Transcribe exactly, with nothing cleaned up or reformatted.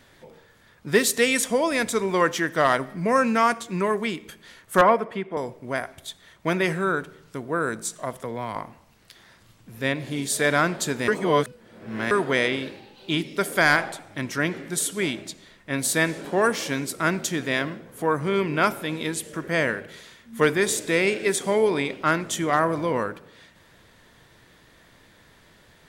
This day is holy unto the Lord your God. Mourn not nor weep. For all the people wept when they heard the words of the law. Then he said unto them, Go your way, eat the fat, and drink the sweet, and send portions unto them for whom nothing is prepared. For this day is holy unto our Lord.